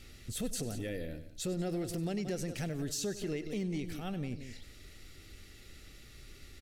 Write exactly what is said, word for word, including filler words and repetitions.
in Switzerland. Yeah, yeah. So in other words, the money doesn't kind of recirculate in the economy.